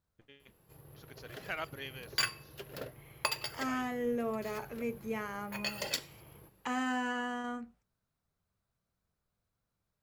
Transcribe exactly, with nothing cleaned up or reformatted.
Penso che ci arriverà a breve. Allora, vediamo. Uh,